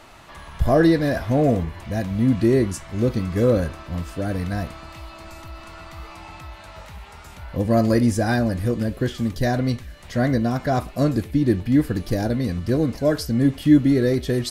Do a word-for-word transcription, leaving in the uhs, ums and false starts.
Partying at home, that new digs looking good on Friday night. Over on Ladies Island, Hilton Head Christian Academy trying to knock off undefeated Buford Academy, and Dylan Clark's the new Q B at H H